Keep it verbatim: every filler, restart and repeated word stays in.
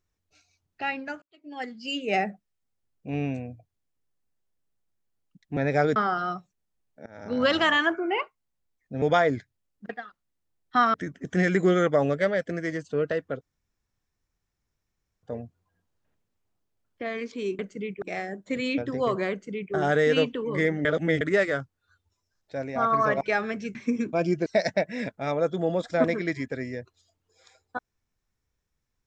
Kind of technology है। हम्म मैंने कहा हाँ गूगल करा ना तूने मोबाइल बता। हाँ इतनी जल्दी गूगल कर पाऊंगा क्या मैं? इतनी तेजी से टाइप करता हूँ। चल ठीक है थ्री टू क्या थ्री टू हो गया थ्री टू अरे ये तो गेम में हिट गया क्या? चलिए हाँ, आखिरी सवाल। क्या मैं जीत हाँ जीत हाँ मतलब तू मोमोज खिलाने के लिए जीत रही है।